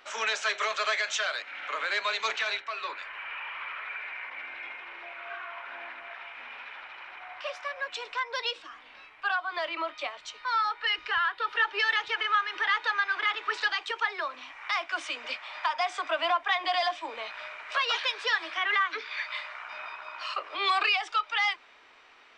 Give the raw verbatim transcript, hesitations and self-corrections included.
Fune, stai pronto ad agganciare. Proveremo a rimorchiare il pallone. Che stanno cercando di fare? Provano a rimorchiarci. Oh, peccato, proprio ora che avevamo imparato a manovrare questo vecchio pallone. Ecco, Cindy, adesso proverò a prendere la fune. Fai attenzione, Caroline. Non riesco a prendere.